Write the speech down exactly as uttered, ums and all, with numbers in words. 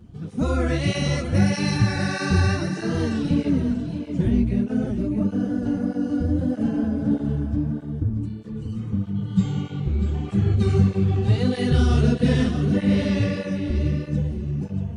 For eight thousand years, drinking of the wine, feeling all the